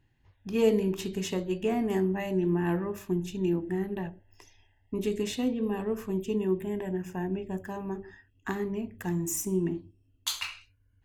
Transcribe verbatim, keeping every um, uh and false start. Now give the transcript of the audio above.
Je, ni mchekeshaji gani ambaye ni maarufu nchini Uganda? Mchekeshaji maarufu nchini Uganda anafahamika kama Anne Kansiime.